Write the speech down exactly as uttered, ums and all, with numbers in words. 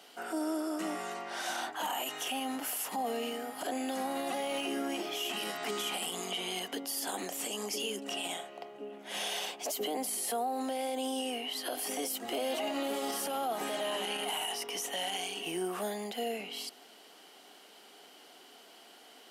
Ooh, I came before you. I know that you wish you could change it, but some things you can't. It's been so many years of this bitterness. All that I ask is that you understand.